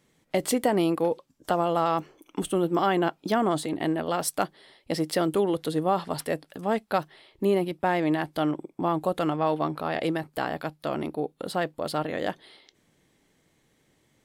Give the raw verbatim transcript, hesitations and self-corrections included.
Että sitä niin kuin tavallaan, musta tuntuu, että mä aina janosin ennen lasta ja sitten se on tullut tosi vahvasti, että vaikka niinäkin päivinä, että on vaan kotona vauvankaan ja imettää ja katsoo niin kuin saippuasarjoja,